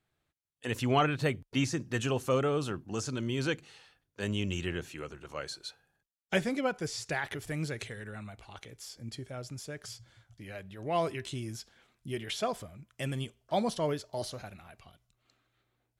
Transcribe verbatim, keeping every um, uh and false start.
And if you wanted to take decent digital photos or listen to music, then you needed a few other devices. I think about the stack of things I carried around my pockets in two thousand six. You had your wallet, your keys, you had your cell phone, and then you almost always also had an iPod.